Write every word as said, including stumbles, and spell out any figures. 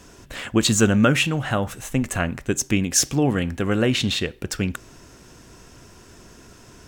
which is an emotional health think tank that's been exploring the relationship between